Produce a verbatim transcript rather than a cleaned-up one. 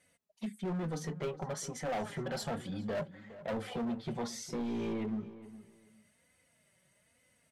Que filme você tem como assim, sei lá, o filme da sua vida? É um filme que você